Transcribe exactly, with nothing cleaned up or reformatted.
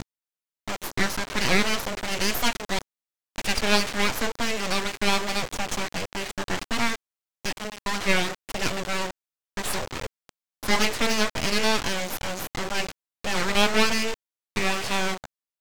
So like turning off the internet as, as, as like, yeah, when I'm running, I have